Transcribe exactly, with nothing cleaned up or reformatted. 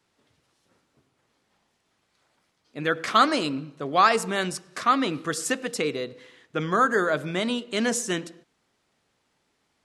And their coming, the wise men's coming, precipitated the murder of many innocent